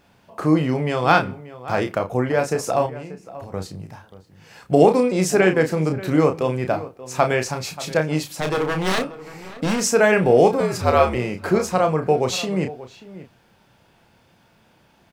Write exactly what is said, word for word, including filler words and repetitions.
그 유명한 다윗과 골리앗의 싸움이 벌어집니다. 모든 이스라엘 백성들은 두려워 떱니다. 사무엘상 십칠 장 이십사 절을 보면 이스라엘 모든 사람이 그 사람을 보고 심히